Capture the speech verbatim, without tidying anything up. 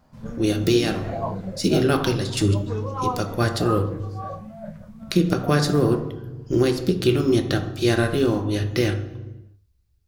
wi abiro ci ilokki lacuc i Pakwach road. Ki i Pakwach road ngwec pi kilomita pyeraryo wi adek.